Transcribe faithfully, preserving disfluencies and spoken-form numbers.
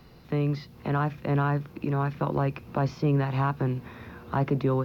things, and I and I, you know, I felt like by seeing that happen, I could deal with